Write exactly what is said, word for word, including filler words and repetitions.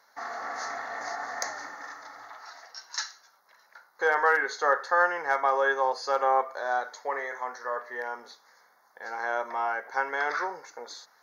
Okay, I'm ready to start turning. Have my lathe all set up at twenty-eight hundred R P Ms, and I have my pen manager. I'm just going to